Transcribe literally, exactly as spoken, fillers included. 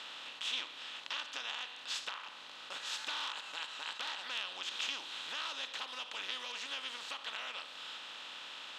Cute. After that, stop. Stop. Batman was cute. Now they're coming up with heroes you never even fucking heard of.